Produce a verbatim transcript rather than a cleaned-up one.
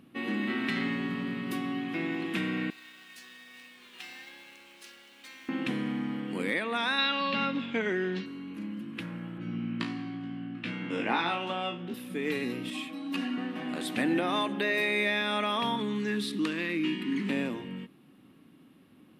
Well, I love her, but I love to fish. I spend all day out on this lake and hell